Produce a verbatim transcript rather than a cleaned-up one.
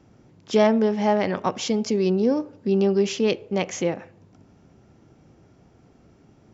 GEM will have an option to renew renegotiate next year